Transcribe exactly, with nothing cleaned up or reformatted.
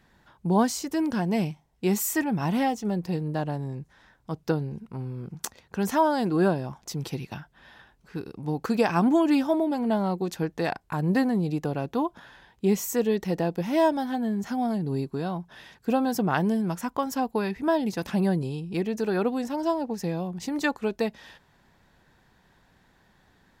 무엇이든 간에 예스를 말해야지만 된다라는 어떤 음, 그런 상황에 놓여요. 짐 캐리가. 그 뭐 그게 아무리 허무맹랑하고 절대 안 되는 일이더라도 예스를 대답을 해야만 하는 상황에 놓이고요. 그러면서 많은 막 사건 사고에 휘말리죠. 당연히. 예를 들어 여러분이 상상해 보세요. 심지어 그럴 때